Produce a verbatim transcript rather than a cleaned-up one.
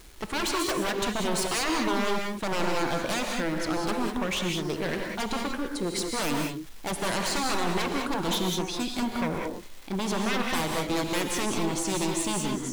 The forces that work to produce all the known phenomena of air currents on different portions of the Earth are difficult to explain, as there are so many local conditions of heat and cold, and these are modified by the advancing and receding seasons.